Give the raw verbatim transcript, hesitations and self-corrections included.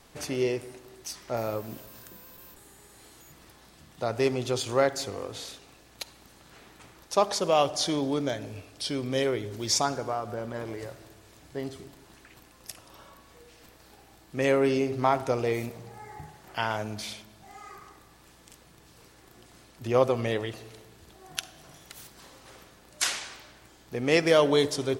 twentieth, um, that Demi just read to us talks about two women, two Mary. We sang about them earlier, didn't we? Mary Magdalene and the other Mary. They made their way to the